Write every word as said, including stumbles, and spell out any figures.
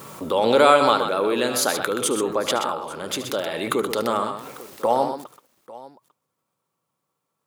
दोंगराळ मार्गावयल्यान सायकल चलोवपाच्या आव्हानाची तयारी करतना टॉम